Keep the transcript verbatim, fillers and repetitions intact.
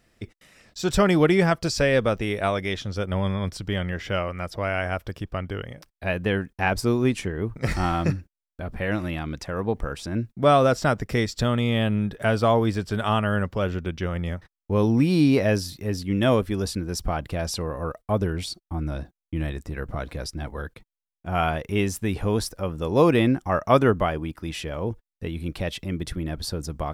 So, Tony, what do you have to say about the allegations that no one wants to be on your show, and that's why I have to keep on doing it? Uh, they're absolutely true. Um, apparently, I'm a terrible person. Well, that's not the case, Tony, and as always, it's an honor and a pleasure to join you. Well, Lee, as as you know, if you listen to this podcast or, or others on the United Theater Podcast Network, uh, is the host of The Load-In, our other bi-weekly show that you can catch in between episodes of Box